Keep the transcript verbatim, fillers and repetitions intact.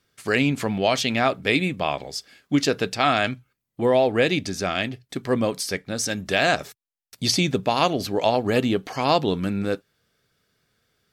refrain from washing out baby bottles, which at the time were already designed to promote sickness and death. You see, the bottles were already a problem in that